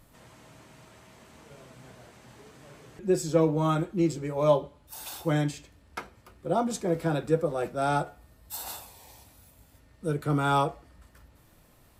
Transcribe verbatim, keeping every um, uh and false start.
This is oh one, it needs to be oil quenched, but I'm just going to kind of dip it like that, let it come out.